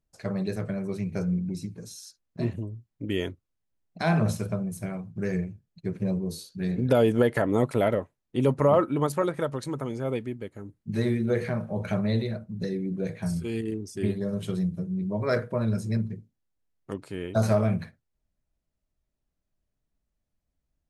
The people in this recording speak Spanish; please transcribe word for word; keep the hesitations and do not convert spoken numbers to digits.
Camellas apenas doscientas mil visitas. Eh. Ujú, bien. Ah, no, esta también está breve. ¿Qué opinas vos de él? David Beckham, no, claro. Y lo probable, lo más probable es que la próxima también sea David Beckham. David Beckham o Camelia, David Beckham, Sí, sí. millón ochocientos mil. Vamos a ver qué pone en la siguiente. Ok. Casa Blanca.